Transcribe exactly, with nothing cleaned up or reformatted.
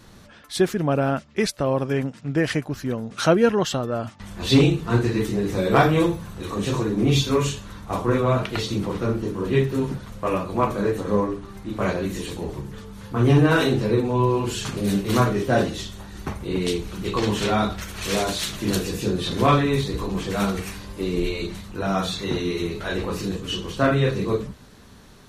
se firmará esta orden de ejecución. Javier Losada. Así, antes de finalizar el año, el Consejo de Ministros aprueba este importante proyecto para la comarca de Ferrol y para Galicia en su conjunto. Mañana entraremos en, en más detalles eh, de cómo serán las financiaciones anuales, de cómo serán eh, las eh, adecuaciones presupuestarias, de